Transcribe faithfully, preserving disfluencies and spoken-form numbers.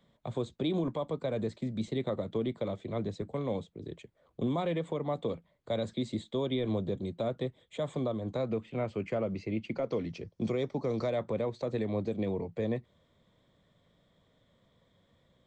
A fost primul papă care a deschis Biserica Catolică la final de secol nouăsprezece, un mare reformator care a scris istorie în modernitate și a fundamentat doctrina socială a Bisericii Catolice, într-o epocă în care apăreau statele moderne europene